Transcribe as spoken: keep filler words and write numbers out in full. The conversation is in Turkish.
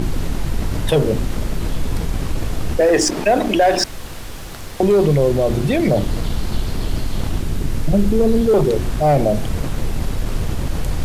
Tabii. Ya eskiden ilaç oluyordu normalde değil mi? Ben kullanılıyordu. Aynen.